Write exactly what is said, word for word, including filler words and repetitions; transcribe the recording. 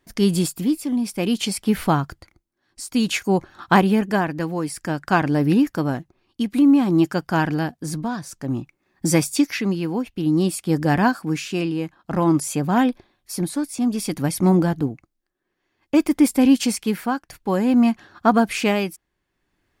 и действительно исторический факт. Стычку арьергарда войска Карла Великого и племянника Карла с басками, застигшими его в Пиренейских горах в ущелье Ронсеваль в семьсот семьдесят восьмом году. Этот исторический факт в поэме обобщается